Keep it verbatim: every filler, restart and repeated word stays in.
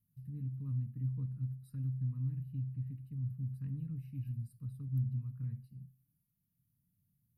осуществили плавный переход от абсолютной монархии к эффективно функционирующей жизнеспособной демократии.